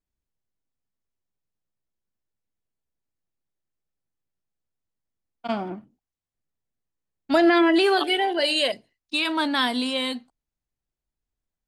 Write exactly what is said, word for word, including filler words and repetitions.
हाँ, मनाली वगैरह वही है कि ये मनाली है।